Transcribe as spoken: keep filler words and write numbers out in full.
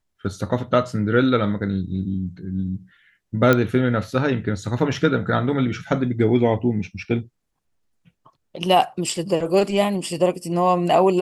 في الثقافه بتاعت سندريلا لما كان ال- ال- بلد الفيلم نفسها، يمكن الثقافه مش كده، يمكن عندهم اللي بيشوف حد بيتجوزه على طول مش مشكله. لا مش للدرجات دي، يعني مش لدرجة ان هو من اول